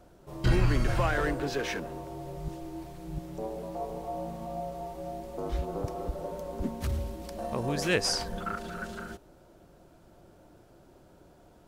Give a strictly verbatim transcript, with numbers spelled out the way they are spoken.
Moving to firing position. Oh, who's this?